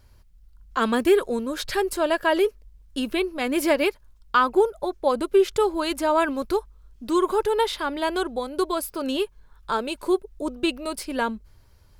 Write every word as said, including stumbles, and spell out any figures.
আমাদের অনুষ্ঠান চলাকালীন ইভেন্ট ম্যানেজারের আগুন ও পদপিষ্ট হয়ে যাওয়ার মতো দুর্ঘটনা সামলানোর বন্দোবস্ত নিয়ে আমি খুব উদ্বিগ্ন ছিলাম।